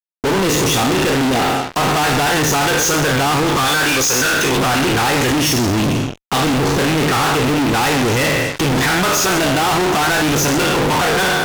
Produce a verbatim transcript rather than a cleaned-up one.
लोगों ने इसको शामिल कर लिया और ताजदार रिसालत सल्लल्लाहु अलैहि वसल्लम के मुताल्लिक राय दही शुरू हुई। अब मुख्तरी ने कहा कि मेरी राय यह है कि मोहम्मद सल्लल्लाहु अलैहि वसल्लम को पकड़कर